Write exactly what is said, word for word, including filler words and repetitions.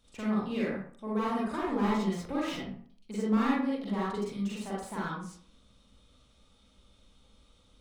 Terminal ear, or rather cartilaginous portion, is admirably adapted to intercept sounds.